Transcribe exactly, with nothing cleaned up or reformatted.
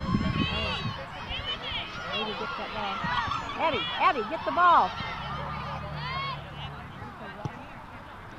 Eddie, get that ball. Eddie, Eddie, get the ball.